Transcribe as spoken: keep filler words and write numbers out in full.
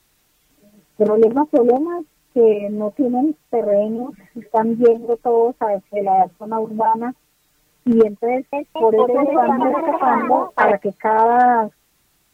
Problemas, problemas que no tienen terrenos, están yendo todos hacia la zona urbana y entonces por eso están buscando para que cada